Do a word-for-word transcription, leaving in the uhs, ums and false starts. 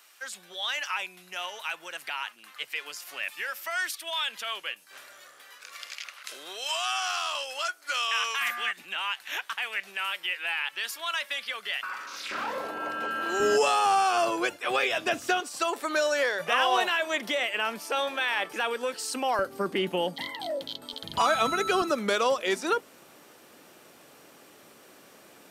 There's one I know I would have gotten if it was flipped. Your first one, Tobin. Whoa, what the? I would not, I would not get that. This one I think you'll get. Whoa, wait, wait that sounds so familiar. That oh. one I would get, and I'm so mad because I would look smart for people. All right, I'm gonna go in the middle. Is it a